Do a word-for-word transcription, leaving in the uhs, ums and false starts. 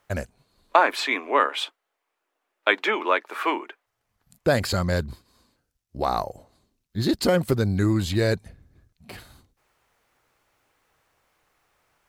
it. I've seen worse. I do like the food. Thanks, Ahmed. Wow. Is it time for the news yet?